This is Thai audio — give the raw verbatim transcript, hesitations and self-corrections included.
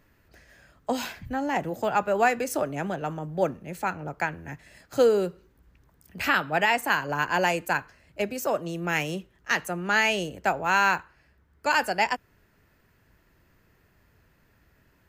โอ้นั่นแหละทุกคนเอาไปว่าเอพิโซดเนี้ยเหมือนเรามาบ่นให้ฟังแล้วกันนะคือถามว่าได้สาระอะไรจากเอพิโซดนี้ไหมอาจจะไม่แต่ว่าก็อาจจะได้